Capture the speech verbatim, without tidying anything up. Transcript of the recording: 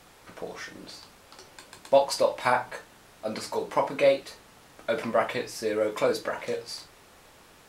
proportions. Box.pack underscore propagate, open brackets, zero, close brackets.